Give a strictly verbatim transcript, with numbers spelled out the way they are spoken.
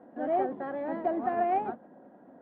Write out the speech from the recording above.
चलता रहे चलता रहे